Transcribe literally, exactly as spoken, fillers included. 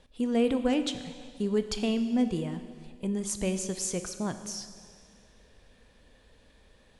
He laid a wager he would tame Medea in the space of six months.